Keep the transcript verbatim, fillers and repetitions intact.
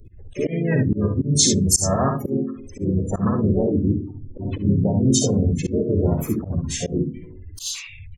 Kenya ndio nchi mstaafu yenye thamani zaidi ukilinganisha na nchi zote za Afrika Mashariki.